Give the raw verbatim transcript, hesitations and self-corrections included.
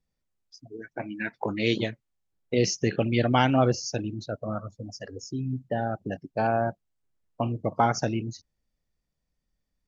Salgo a caminar con ella. Este, con mi hermano a veces salimos a tomarnos una cervecita, a platicar. Con mi papá salimos